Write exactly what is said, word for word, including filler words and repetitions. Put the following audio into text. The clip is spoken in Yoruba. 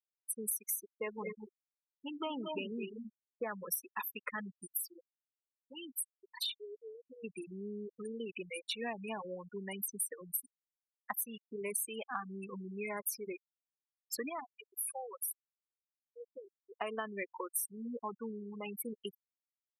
T sixty-seven nígbẹ̀yìngbẹ̀yìn tí a mọ̀ sí African Beats lẹ́yìn tí àṣeyọrí orílẹ̀-èdè ní orílẹ̀-èdè Nàìjíríà ní àwọn ọdún nineteen seventy àti ìpilẹ̀ṣẹ̀ àmì òmìnira tirẹ̀. Sunny Adé Fours Island Records ní ọdún nineteen eighty